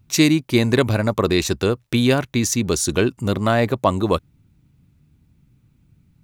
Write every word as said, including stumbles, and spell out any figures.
പുതുച്ചേരി കേന്ദ്രഭരണ പ്രദേശത്ത് പിആർടിസി ബസുകൾ നിർണായക പങ്ക് വഹിക്കുന്നു.